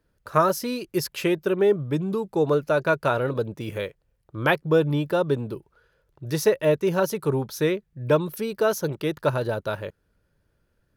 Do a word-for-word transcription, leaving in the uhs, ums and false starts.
खाँसी इस क्षेत्र में बिंदु कोमलता का कारण बनती है, मैकबर्नी का बिंदु, जिसे ऐतिहासिक रूप से डंफ़ी का संकेत कहा जाता है।